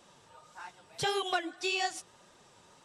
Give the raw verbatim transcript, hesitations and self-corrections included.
chứ mình chia